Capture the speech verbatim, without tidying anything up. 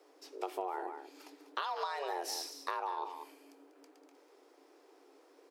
before. I don't mind this at all.